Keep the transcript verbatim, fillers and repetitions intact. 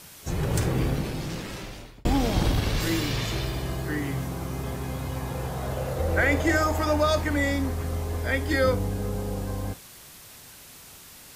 Thank you for the welcoming. Thank you.